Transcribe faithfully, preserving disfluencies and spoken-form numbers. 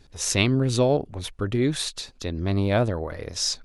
The same result was produced in many other ways.